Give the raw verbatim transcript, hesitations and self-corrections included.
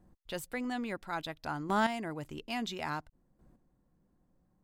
Just bring them your project online or with the Angie app,